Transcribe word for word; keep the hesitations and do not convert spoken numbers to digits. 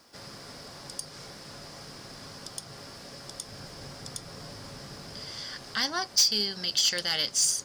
I like to make sure that it's